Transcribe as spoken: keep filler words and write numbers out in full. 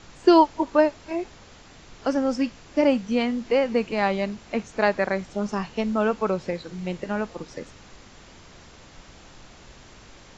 Supe, o sea, no soy creyente de que hayan extraterrestres, o sea, es que no lo proceso, mi mente no lo procesa.